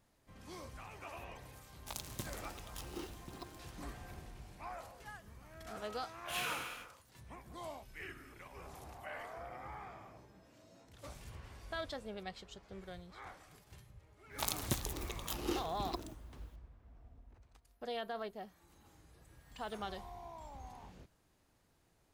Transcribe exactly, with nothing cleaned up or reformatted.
Oh my god. Cały czas nie wiem, jak się przed tym bronić. O! Freya, dawaj te czary mary.